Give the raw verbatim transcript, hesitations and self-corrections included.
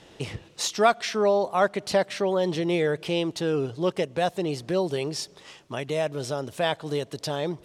structural architectural engineer came to look at Bethany's buildings. My dad was on the faculty at the time.